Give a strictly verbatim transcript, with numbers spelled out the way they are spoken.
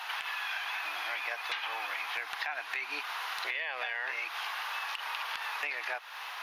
I already got those O-rings. They're kind of biggy. Yeah, they are. Big. I think I got